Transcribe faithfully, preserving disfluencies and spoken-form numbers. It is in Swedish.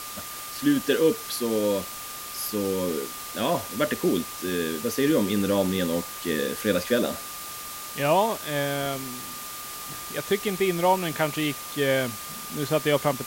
sluter upp så, så ja, det vart det coolt. Eh, vad säger du om inramningen och eh, fredagskvällen? Ja, eh, jag tycker inte inramningen kanske gick... Eh, nu satte jag framför